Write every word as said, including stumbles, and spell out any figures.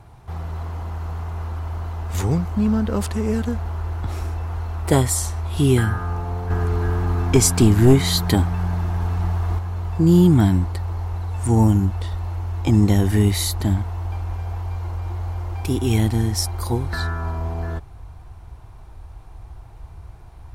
Wohnt niemand auf der Erde? Das hier ist die Wüste. Niemand wohnt in der Wüste. Die Erde ist groß.